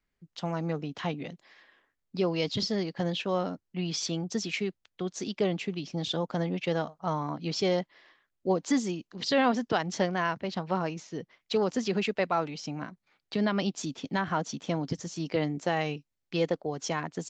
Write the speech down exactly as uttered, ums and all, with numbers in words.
从来没有离太远。有，也就是有可能说旅行，自己去独自一个人去旅行的时候，可能就觉得，呃，有些我自己虽然我是短程的啊，非常不好意思，就我自己会去背包旅行嘛，就那么一几天，那好几天，我就自己一个人在别的国家自己